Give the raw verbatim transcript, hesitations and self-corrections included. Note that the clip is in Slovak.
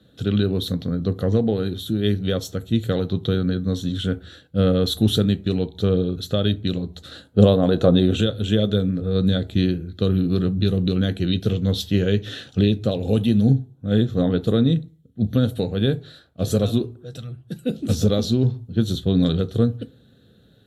lebo som to nedokázal, bo sú jej viac takých, ale toto je jedna z nich, že uh, skúsený pilot, uh, starý pilot, veľa na lietaniach, ži- žiaden uh, nejaký, ktorý by robil nejaké výtržnosti, hej, lietal hodinu, hej, na vetroni, úplne v pohode a zrazu, a zrazu keď ste spomínali vetroň,